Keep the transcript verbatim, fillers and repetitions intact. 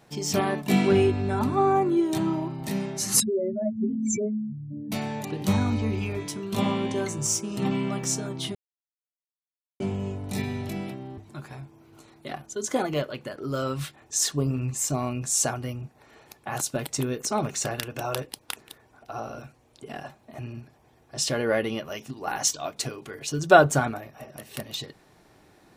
'Cause I've been waiting on you since we were like yesterday. But now you're here, tomorrow doesn't seem like such a okay. Yeah, so it's kind of got like that love swing song sounding aspect to it, so I'm excited about it. Uh, yeah, and I started writing it like last October, so it's about time I, I, I finish it.